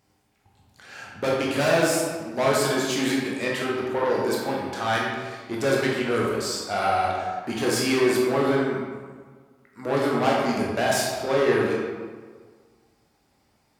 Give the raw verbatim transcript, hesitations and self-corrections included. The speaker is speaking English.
But because Larson is choosing to enter the portal at this point in time, it does make you nervous uh, because he is more than more than likely the best player that